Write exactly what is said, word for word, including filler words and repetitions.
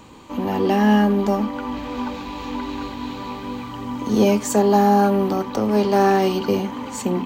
Inhalando y exhalando todo el aire, sintiendo